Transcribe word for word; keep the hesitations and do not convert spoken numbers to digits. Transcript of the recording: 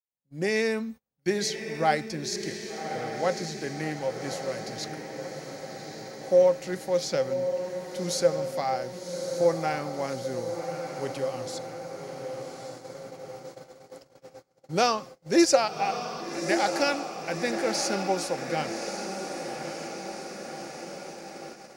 name this writing scheme. What is the name of this writing scheme? Call three four seven, two seven five, four nine one zero with your answer. Now, these are uh, the Akan Adinkra symbols of Ghana.